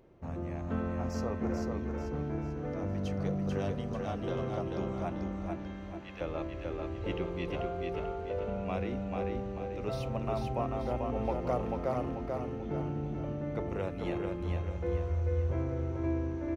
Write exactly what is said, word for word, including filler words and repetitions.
hanya asal berasal tapi juga berani mengandalkan Tuhan di dalam di dalam hidup kita. Mari mari terus menampakkan mekar mekar mekar keberanian.